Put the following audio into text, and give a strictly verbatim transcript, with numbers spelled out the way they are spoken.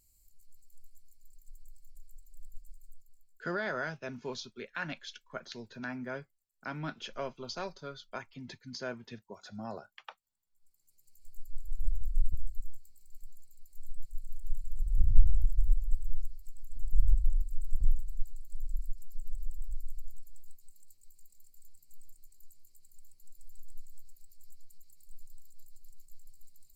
Carrera then forcibly annexed Quetzaltenango and much of Los Altos back into conservative Guatemala.